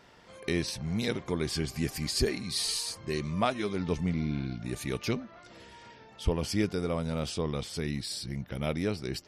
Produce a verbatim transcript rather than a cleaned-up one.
Es miércoles, es dieciséis de mayo del dos mil dieciocho. Son las siete de la mañana, son las seis en Canarias de este